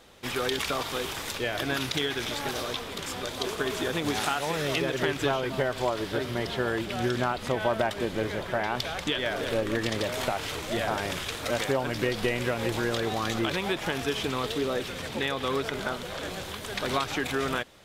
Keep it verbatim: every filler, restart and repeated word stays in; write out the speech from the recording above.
enjoy yourself, like, yeah. And then here they're just gonna like, like go crazy. I think we passed it in the transition. You gotta be careful of it. Just like, make sure you're not so far back that there's a crash. Yeah. yeah. That you're gonna get stuck. Yeah. Behind. That's okay. The only big danger on these really windy. I think the transition though, if we like nail those and have, like last year Drew and I